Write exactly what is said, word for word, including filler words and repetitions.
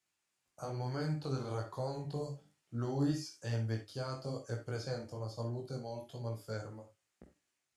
Al momento del racconto, Louis è invecchiato e presenta una salute molto malferma.